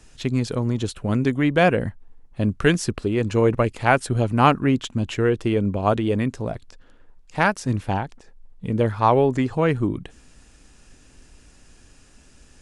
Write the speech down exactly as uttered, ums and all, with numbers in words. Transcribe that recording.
Aging is only just one degree better, and principally enjoyed by cats who have not reached maturity in body and intellect. Cats, in fact, in their howl-de-hoyhood.